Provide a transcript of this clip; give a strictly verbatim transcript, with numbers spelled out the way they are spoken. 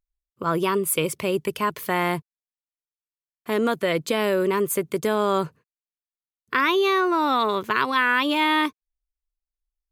while Yancis paid the cab fare. Her mother, Joan, answered the door. "Hiya, love, how are you?"